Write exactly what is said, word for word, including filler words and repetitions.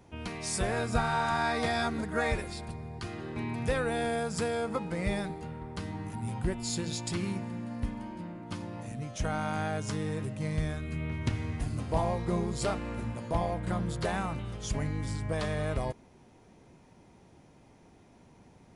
Says I am the greatest there has ever been, and he grits his teeth and he tries it again, and the ball goes up and the ball comes down, swings his bat all